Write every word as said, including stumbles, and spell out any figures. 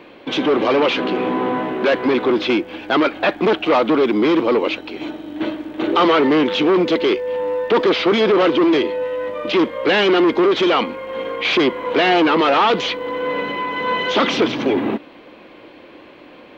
তোর ভালোবাসাকে ব্ল্যাকমেল করেছি আমার একমাত্র আদরের মেয়ের ভালোবাসাকে। আমার মেয়ের জীবন থেকে তোকে সরিয়ে দেওয়ার জন্য যে প্ল্যান আমি করেছিলাম সেই প্ল্যান আমার আজ সাকসেসফুল।